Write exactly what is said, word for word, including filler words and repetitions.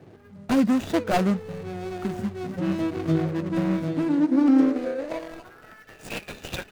Haydi hoşça kalın kızım.